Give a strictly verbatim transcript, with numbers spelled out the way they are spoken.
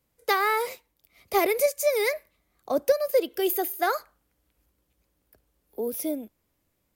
나, 다른 츠츠는 어떤 옷을 입고 있었어? 옷은